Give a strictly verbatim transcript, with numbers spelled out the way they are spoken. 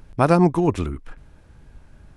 Madame Gordeloup.